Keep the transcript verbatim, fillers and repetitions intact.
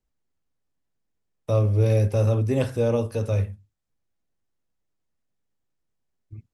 طب طب طب اديني اختيارات كده طيب.